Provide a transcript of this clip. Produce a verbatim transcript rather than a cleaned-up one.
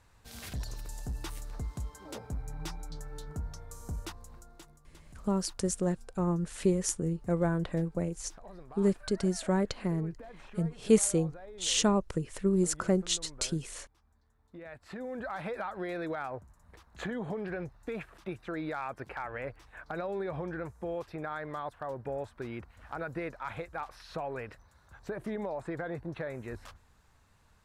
Clasped his left arm fiercely around her waist, lifted his right hand, and hissing sharply through his clenched teeth. Yeah, two hundred, I hit that really well. two hundred fifty-three yards of carry and only one hundred forty-nine miles per hour ball speed, and I did, I hit that solid. So a few more, see if anything changes.